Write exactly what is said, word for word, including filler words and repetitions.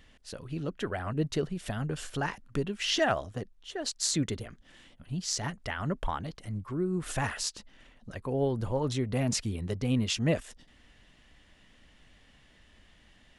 So he looked around until he found a flat bit of shell that just suited him. He sat down upon it and grew fast, like old Holger Danske in the Danish myth.